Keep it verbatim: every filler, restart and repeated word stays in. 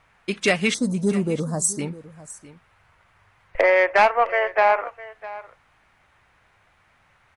یک جهش دیگه روبرو هستیم. در واقع در